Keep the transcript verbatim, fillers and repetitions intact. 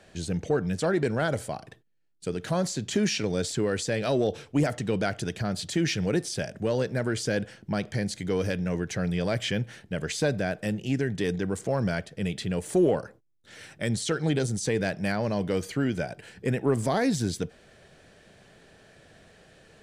which is important. It's already been ratified. So the constitutionalists who are saying, oh, well, we have to go back to the Constitution, what it said. Well, it never said Mike Pence could go ahead and overturn the election, never said that, and either did the Reform Act in eighteen oh four. And certainly doesn't say that now, and I'll go through that. And it revises the